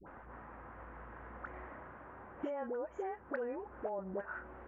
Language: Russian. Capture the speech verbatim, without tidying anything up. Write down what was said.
Феодосия, Крым, отдых.